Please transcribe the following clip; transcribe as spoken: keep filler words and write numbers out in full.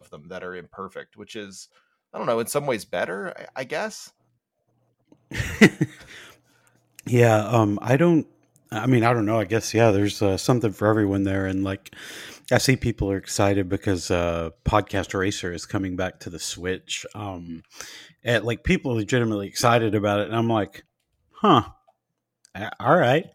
of them that are imperfect, which is, I don't know, in some ways better, I, I guess. yeah. Um, I don't, I mean, I don't know. I guess, yeah, there's uh, something for everyone there. And like, I see people are excited because uh, Podcast Racer is coming back to the Switch. Um, and like people are legitimately excited about it. And I'm like, huh, all right.